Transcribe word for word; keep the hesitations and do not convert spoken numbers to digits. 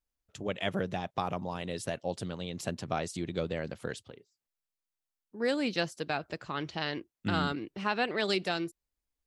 to whatever that bottom line is that ultimately incentivized you to go there in the first place? Really just about the content. Mm-hmm. Um, haven't really done